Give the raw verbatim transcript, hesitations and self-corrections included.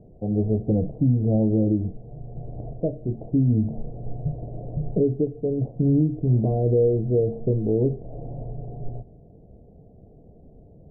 And we're just going to tease already. Such a tease. It's just been sneaking by those uh, symbols.